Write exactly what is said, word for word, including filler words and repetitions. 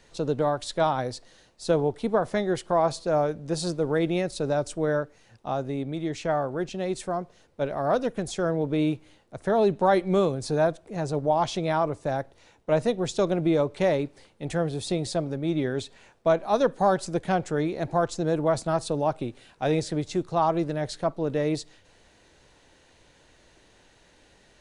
to the dark skies. So we'll keep our fingers crossed. Uh, this is the radiant, so that's where uh, the meteor shower originates from. But our other concern will be a fairly bright moon, so that has a washing out effect. But I think we're still going to be okay in terms of seeing some of the meteors. But other parts of the country and parts of the Midwest, not so lucky. I think it's going to be too cloudy the next couple of days.